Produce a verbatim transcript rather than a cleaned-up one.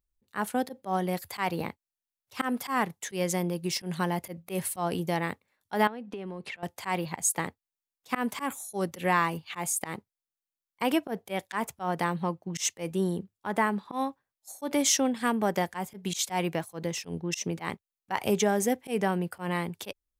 افراد بالغ‌تری هستند. کمتر توی زندگیشون حالت دفاعی دارن. آدمای دموکرات تری هستن. کمتر خود رأی هستن. اگه با دقت به آدم‌ها گوش بدیم، آدم‌ها خودشون هم با دقت بیشتری به خودشون گوش میدن و اجازه پیدا میکنن که